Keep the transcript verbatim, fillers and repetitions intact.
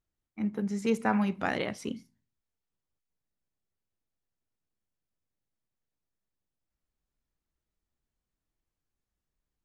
Entonces sí está muy padre así.